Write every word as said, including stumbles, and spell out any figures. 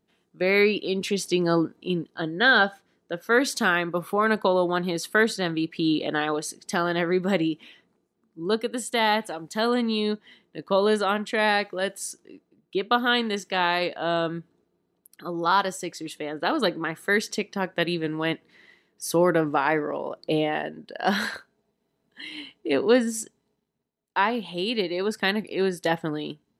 Very interesting enough, the first time before Nikola won his first M V P, and I was telling everybody, look at the stats. I'm telling you, Nikola's on track. Let's get behind this guy. Um, a lot of Sixers fans. That was like my first TikTok that even went sort of viral, and uh, it was, I hated it. It was kind of, it was definitely